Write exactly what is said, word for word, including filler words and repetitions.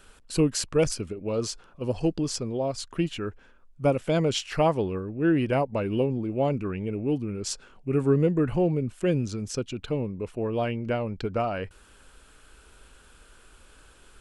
So expressive it was of a hopeless and lost creature that a famished traveler, wearied out by lonely wandering in a wilderness, would have remembered home and friends in such a tone before lying down to die.